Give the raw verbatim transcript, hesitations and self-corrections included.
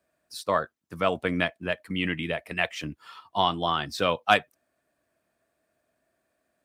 to start developing that that community, that connection online. So I